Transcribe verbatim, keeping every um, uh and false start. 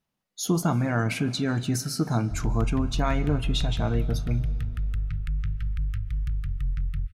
苏萨梅尔是吉尔吉斯斯坦楚河州加依勒区下辖的一个村。